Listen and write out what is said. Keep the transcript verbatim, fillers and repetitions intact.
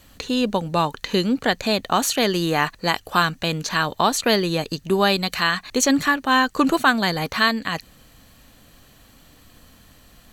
ที่บ่งบอกถึงประเทศออสเตรเลียและความเป็นชาวออสเตรเลียอีกด้วยนะคะดิฉันคาดว่าคุณผู้ฟังหลายๆท่านอาจ